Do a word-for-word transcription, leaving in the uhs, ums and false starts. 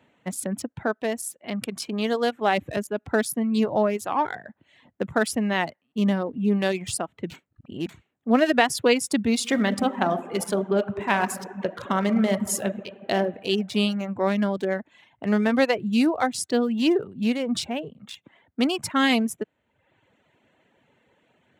a sense of purpose and continue to live life as the person you always are, the person that, you know, you know yourself to be. One of the best ways to boost your mental health is to look past the common myths of, of aging and growing older and remember that you are still you. You didn't change. Many times the